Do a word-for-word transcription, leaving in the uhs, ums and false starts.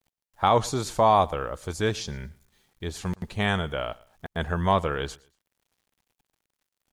House's father, a physician, is from Canada, and her mother is